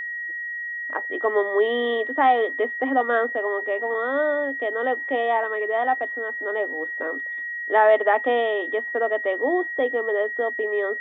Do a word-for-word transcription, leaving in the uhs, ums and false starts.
así como muy, tú sabes, de este romance, como que como ah, que no le, que a la mayoría de las personas no le gustan. La verdad que yo espero que te guste y que me des tu opinión